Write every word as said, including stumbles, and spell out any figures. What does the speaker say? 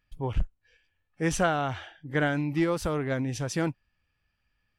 por esa grandiosa organización